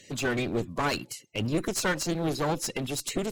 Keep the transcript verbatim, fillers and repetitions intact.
journey with Byte, and you could start seeing results in just two to